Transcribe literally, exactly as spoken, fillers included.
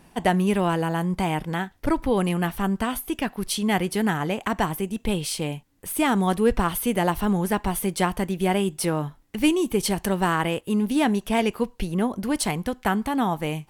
Adamiro alla lanterna propone una fantastica cucina regionale a base di pesce. Siamo a due passi dalla famosa passeggiata di Viareggio. Veniteci a trovare in via Michele Coppino duecentottantanove.